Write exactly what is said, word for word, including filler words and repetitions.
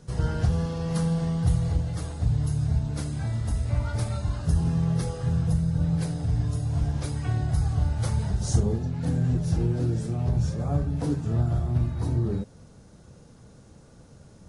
So many tears are starting to drown.